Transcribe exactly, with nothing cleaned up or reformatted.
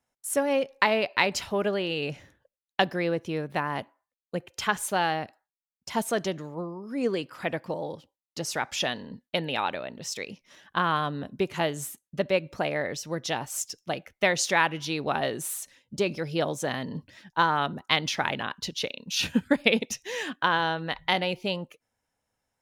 So I I I totally agree with you that, like, Tesla Tesla did really critical disruption in the auto industry, um, because the big players were just like their strategy was dig your heels in, um, and try not to change, right? Um, and I think